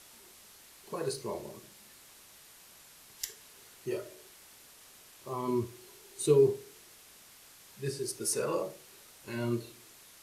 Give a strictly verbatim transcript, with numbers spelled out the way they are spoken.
Quite a strong one. Yeah. Um, so this is the cellar, and